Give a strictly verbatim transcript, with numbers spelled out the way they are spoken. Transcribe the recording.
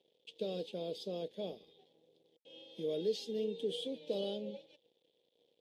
Shta Cha Sa Ka. You are listening to Suttalang